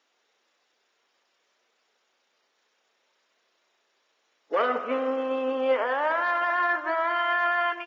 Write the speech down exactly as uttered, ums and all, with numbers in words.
وفي